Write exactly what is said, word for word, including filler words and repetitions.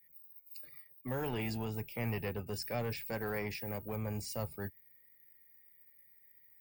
Mirrlees was a candidate of the Scottish Federation of Women's Suffrage.